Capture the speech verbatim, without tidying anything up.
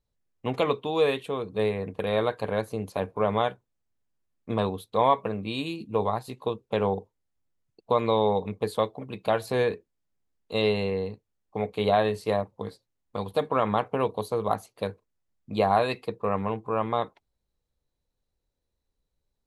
Nunca lo tuve, de hecho, de, entré a la carrera sin saber programar. Me gustó, aprendí lo básico, pero cuando empezó a complicarse, eh, como que ya decía, pues, me gusta programar, pero cosas básicas. Ya de que programar un programa